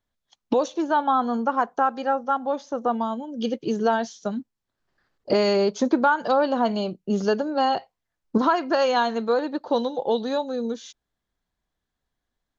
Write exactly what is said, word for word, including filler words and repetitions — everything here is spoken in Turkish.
Boş bir zamanında, hatta birazdan boşsa zamanın, gidip izlersin. Ee, çünkü ben öyle hani izledim ve vay be, yani böyle bir konum oluyor muymuş